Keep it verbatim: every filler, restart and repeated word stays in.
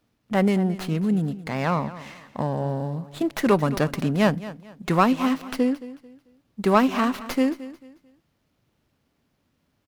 라는 질문이니까요. 어, 힌트로 먼저 드리면 Do I have to? Do I have to?